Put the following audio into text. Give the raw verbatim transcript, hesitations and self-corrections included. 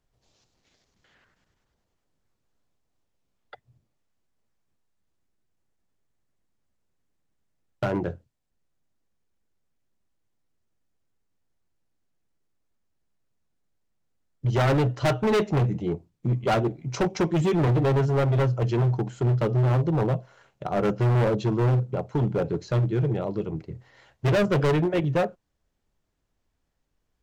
Ben de. Yani tatmin etmedi diyeyim. Yani çok çok üzülmedim. En azından biraz acının kokusunu tadını aldım ama ya aradığım o acılığı ya pul biber döksem diyorum ya alırım diye. Biraz da garibime giden